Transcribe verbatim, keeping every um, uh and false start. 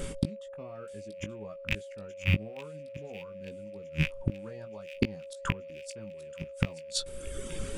Each car, as it drew up, discharged more and more men and women who ran like ants toward the assembly of their fellows.